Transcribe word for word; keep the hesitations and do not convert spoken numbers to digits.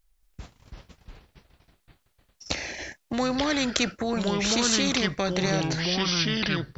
мой маленький пони все серии подряд